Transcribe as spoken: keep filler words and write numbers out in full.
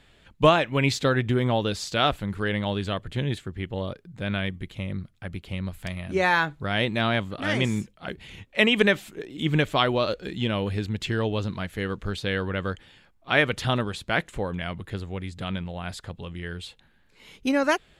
But when he started doing all this stuff and creating all these opportunities for people, uh, then I became I became a fan. Yeah. Right now I have. Nice. I mean, I, and even if even if I was, you know, his material wasn't my favorite per se or whatever, I have a ton of respect for him now because of what he's done in the last couple of years. You know, that